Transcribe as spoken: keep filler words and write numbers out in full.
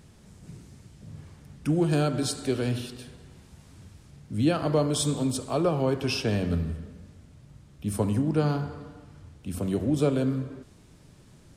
Du, Herr, bist gerecht. Wir aber müssen uns alle heute schämen, die von Juda, die von Jerusalem,